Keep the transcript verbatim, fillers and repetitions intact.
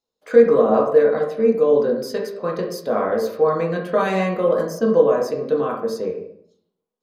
Triglav, there are three golden six-pointed stars forming a triangle and symbolizing democracy.